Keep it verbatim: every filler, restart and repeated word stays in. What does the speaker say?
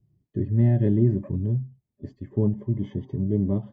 Durch mehrere Lesefunde ist die Vor- und Frühgeschichte in Bimbach